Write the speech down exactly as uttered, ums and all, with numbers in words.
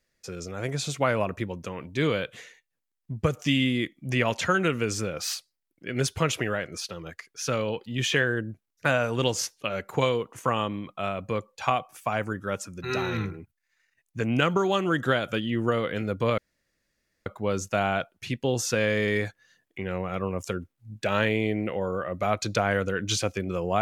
And I think this is why a lot of people don't do it. But the the alternative is this, and this punched me right in the stomach. So you shared a little uh, quote from a book, Top Five Regrets of the mm. Dying. The number one regret that you wrote in the book was that people say, you know, I don't know if they're dying or about to die, or they're just at the end of the life.